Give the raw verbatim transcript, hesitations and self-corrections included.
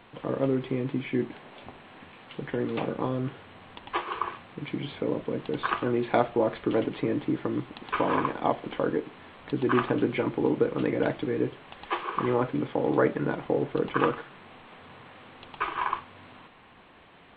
our other T N T chute. So turning the water on, which you just fill up like this. And these half blocks prevent the T N T from falling off the target, because they do tend to jump a little bit when they get activated. And you want them to fall right in that hole for it to work.